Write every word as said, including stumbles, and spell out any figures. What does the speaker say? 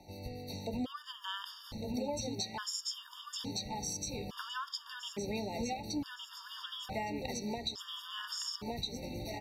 But more than that, but more than that, us too. Teach us too. And we often don't even realize, we often don't even realize them as much as, much as they need us.